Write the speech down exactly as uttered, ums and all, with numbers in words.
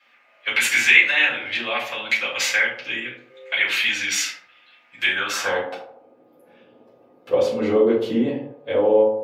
Eu pesquisei, né, vi lá falando que dava certo, daí aí eu fiz isso, e daí deu certo. Próximo jogo aqui é o